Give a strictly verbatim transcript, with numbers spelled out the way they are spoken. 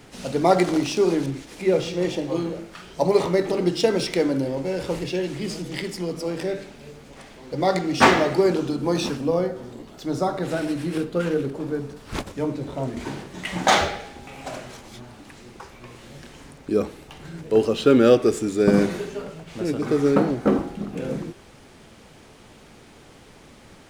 at der Magid wo Ishurim, vier Schmeschen, amol ich mit Toni mit Shemesh kemen, aber ich habe gesehen Gießen für Hitzlo Zeichet. Der Magid wo Ishurim agoin und Moshe Vloy, zum Sagen sein die diese teure Lekubed Yom Tov Chani. Ja. Baruch Hashem, hört, das ist äh,